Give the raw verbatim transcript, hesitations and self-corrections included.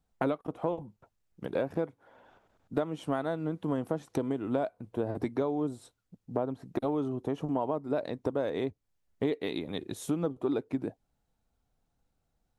علاقة حب من الآخر. ده مش معناه ان انتوا ما ينفعش تكملوا، لا انتوا هتتجوز. بعد ما تتجوز وتعيشوا مع بعض، لا انت بقى ايه، ايه, إيه يعني السنة بتقول لك كده.